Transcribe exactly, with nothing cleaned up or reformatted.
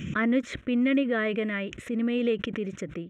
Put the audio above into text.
അനുജ് പിന്നണി ഗായകനായി സിനിമയിലേക്ക് തിരിച്ചെത്തി.